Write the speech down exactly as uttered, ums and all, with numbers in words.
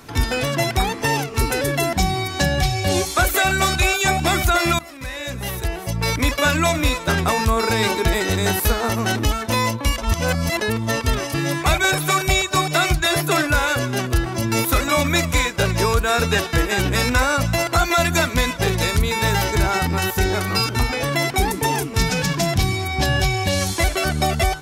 Pasan los días, pasan los meses, mi palomita aún no regresa. Al ver su nido tan desolado, solo me queda llorar de pena, amargamente de mi desgracia.